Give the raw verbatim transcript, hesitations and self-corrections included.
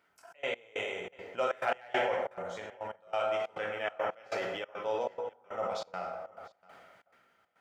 eh, lo dejaré ahí porque, porque si en un momento dado el disco termina de romperse y pierdo todo, pero no pasa nada.